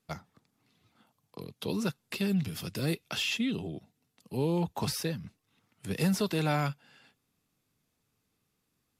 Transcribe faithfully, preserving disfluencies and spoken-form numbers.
אותו זקן בוודאי עשיר הוא, או קוסם, ואין זאת אלא